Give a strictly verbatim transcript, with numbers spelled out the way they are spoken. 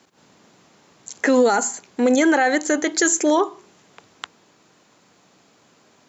Класс, мне нравится это число.